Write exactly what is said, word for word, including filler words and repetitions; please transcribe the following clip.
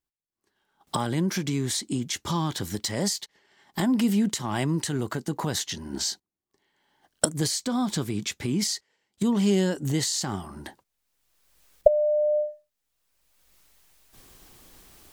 I'll introduce each part of the test and give you time to look at the questions. At the start of each piece, you'll hear this sound.